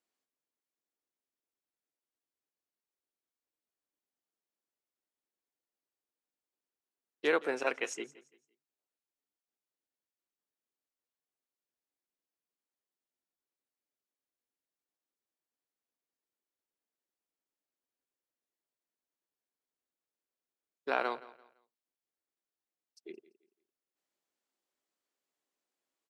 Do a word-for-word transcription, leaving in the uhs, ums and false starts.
Quiero pensar que sí. Claro. Sí.